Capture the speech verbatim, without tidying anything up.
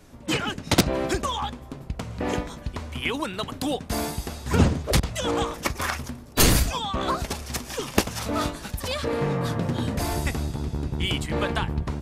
别问那么多。怎么样？一群笨蛋，